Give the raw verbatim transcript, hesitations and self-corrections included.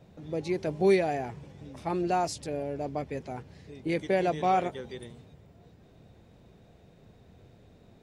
बजे तो बोई आया, हम लास्ट डब्बा पे था। ये पहला बार